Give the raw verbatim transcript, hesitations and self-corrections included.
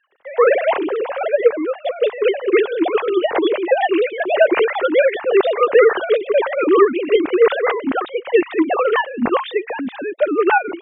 No se cansa de saludar.